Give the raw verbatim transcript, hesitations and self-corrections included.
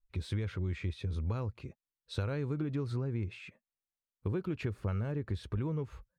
свешивающейся с балки, сарай выглядел зловеще. Выключив фонарик и сплюнув,